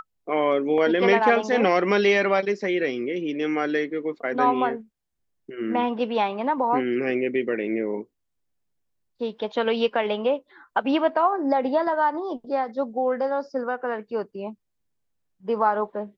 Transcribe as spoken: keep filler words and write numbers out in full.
और वो वाले ठीक है, मेरे लगा ख्याल से लेंगे। नॉर्मल एयर वाले सही रहेंगे, हीलियम वाले के कोई फायदा नहीं है। नॉर्मल। हम्म। महंगे भी आएंगे ना बहुत। हम्म महंगे भी पड़ेंगे वो। ठीक है, चलो ये कर लेंगे। अब ये बताओ, लड़ियां लगानी है क्या, जो गोल्डन और सिल्वर कलर की होती है दीवारों पे।